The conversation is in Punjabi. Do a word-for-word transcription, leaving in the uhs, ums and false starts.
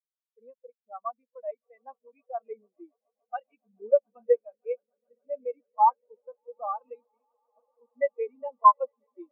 ਆਪਣੀਆਂ ਪ੍ਰੀਖਿਆਵਾਂ ਦੀ ਪੜ੍ਹਾਈ ਪਹਿਲਾਂ ਪੂਰੀ ਕਰ ਲਈ ਹੁੰਦੀ, ਪਰ ਇੱਕ ਮੂਰਖ ਬੰਦੇ ਕਰਕੇ ਜਿਸਨੇ ਮੇਰੀ ਪਾਠ ਪੁਸਤਕ ਉਧਾਰ ਲਈ ਸੀ, ਉਸਨੇ ਦੇਰੀ ਨਾਲ ਵਾਪਸ ਕੀਤੀ।